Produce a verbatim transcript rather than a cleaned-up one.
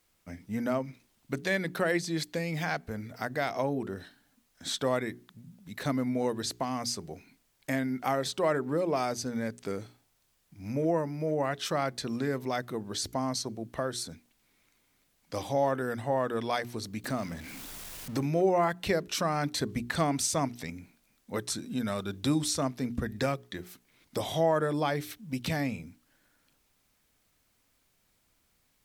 you know. But then the craziest thing happened. I got older, started becoming more responsible. And I started realizing that the more and more I tried to live like a responsible person, the harder and harder life was becoming. The more I kept trying to become something or to, you know, to do something productive, the harder life became.